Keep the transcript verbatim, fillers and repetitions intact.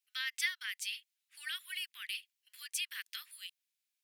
ବାଜା ବାଜେ, ହୁଳହୁଳି ପଡ଼େ, ଭୋଜି ଭାତ ହୁଏ।